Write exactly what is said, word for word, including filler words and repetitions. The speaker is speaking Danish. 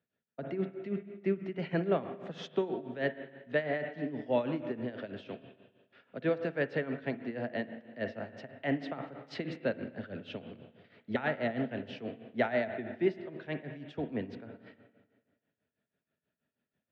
Og det er jo det, er jo, det, er jo det, det handler om. Forstå, hvad, hvad er din rolle i den her relation. Og det er også derfor, jeg taler omkring det her, altså at tage ansvar for tilstanden af relationen. Jeg er en relation. Jeg er bevidst omkring, at vi er to mennesker.